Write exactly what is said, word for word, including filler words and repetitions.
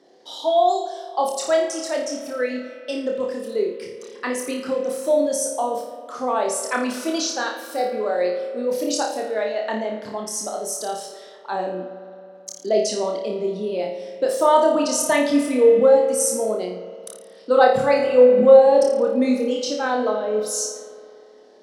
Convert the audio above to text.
whole of twenty twenty-three in the book of Luke, and it's been called The Fullness of Christ, and we finished that February. We will finish that February and then come on to some other stuff um, later on in the year. But Father, we just thank you for your word this morning. Lord, I pray that your word would move in each of our lives.